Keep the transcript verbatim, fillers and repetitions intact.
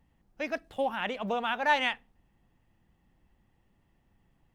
เฮ้ยก็โทรหาดิเอาเบอร์มาก็ได้เนี่ย